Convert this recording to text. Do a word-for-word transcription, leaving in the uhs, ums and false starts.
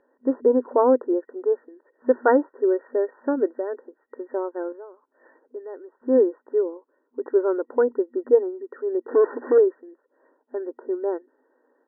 This inequality of conditions sufficed to assure some advantage to Jean Valjean in that mysterious duel which was on the point of beginning between the two situations and the two men.